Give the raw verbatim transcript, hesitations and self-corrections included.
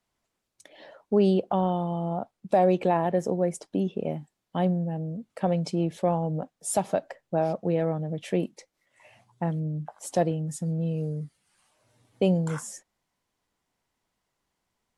We are very glad, as always, to be here. I'm um, coming to you from Suffolk, where we are on a retreat, um, studying some new things